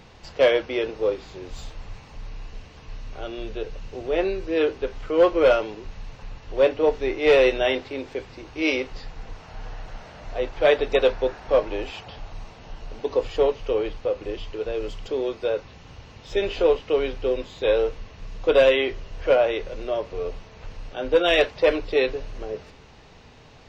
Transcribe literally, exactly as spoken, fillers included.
Caribbean Voices. And when the, the program went off the air in nineteen fifty-eight, I tried to get a book published, a book of short stories published, but I was told that since short stories don't sell, could I try a novel? And then I attempted my